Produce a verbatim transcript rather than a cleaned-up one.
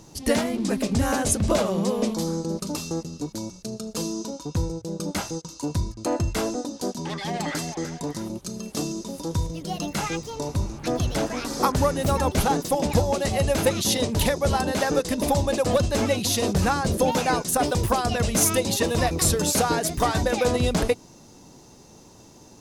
Dang recognizable. You getting crackin'? I'm running on a platform born of innovation. Carolina never conforming to what the nation. Non-forming outside the primary station. An exercise primarily in